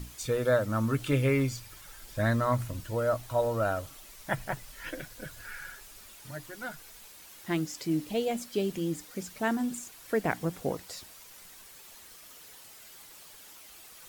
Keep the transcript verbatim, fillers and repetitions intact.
say that. And I'm Ricky Hayes, signing off from Toyota, Colorado. Mike Ridner. Thanks to K S J D's Chris Clements for that report.